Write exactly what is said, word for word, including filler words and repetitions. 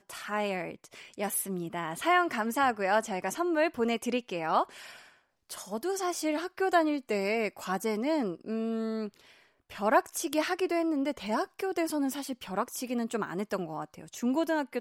tired 였습니다. 사연 감사하고요. 저희가 선물 보내드릴게요. 저도 사실 학교 다닐 때 과제는 음, 벼락치기 하기도 했는데 대학교 돼서는 사실 벼락치기는 좀 안 했던 것 같아요. 중고등학교